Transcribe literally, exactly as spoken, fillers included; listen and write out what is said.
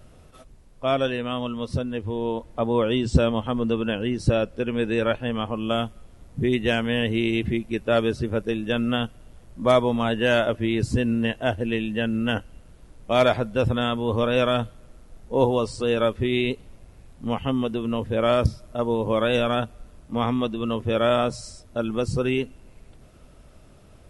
قال الإمام المصنف أبو عيسى محمد بن عيسى الترمذي رحمه الله في جامعه في كتاب صفة الجنة باب ما جاء في سن أهل الجنة قال حدثنا أبو هريرة وهو الصيرفي محمد بن فراس أبو هريرة محمد بن فراس البصري